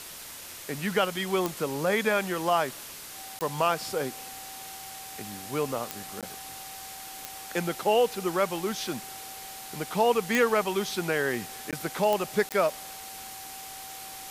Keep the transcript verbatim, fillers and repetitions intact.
And you got to be willing to lay down your life for my sake, and you will not regret it. And the call to the revolution, and the call to be a revolutionary is the call to pick up